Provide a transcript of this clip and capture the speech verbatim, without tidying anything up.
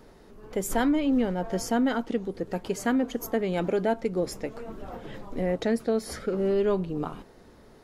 Te same imiona, te same atrybuty, takie same przedstawienia, brodaty gostek, często z rogi ma.